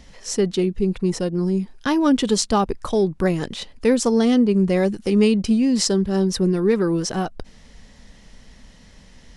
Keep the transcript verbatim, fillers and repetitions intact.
said J. Pinkney suddenly. "I want you to stop at Cold Branch. There's a landing there that they made to use sometimes when the river was up."